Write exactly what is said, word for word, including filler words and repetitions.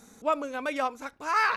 ว่ามึงอะไม่ยอมซักผ้า